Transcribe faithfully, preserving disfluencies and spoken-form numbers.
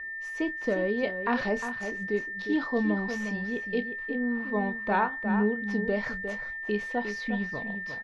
Cet œil arreste de chiromancie épouvanta moult Berthe et sa suivante.